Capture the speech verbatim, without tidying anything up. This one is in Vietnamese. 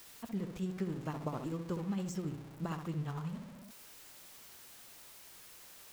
áp lực thi cử và bỏ yếu tố may rủi, bà Quỳnh nói.